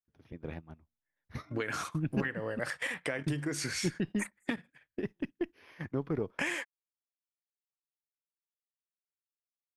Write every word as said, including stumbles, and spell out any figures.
Entonces le traje mano. Bueno, bueno, bueno. Cada quien con sus... No, pero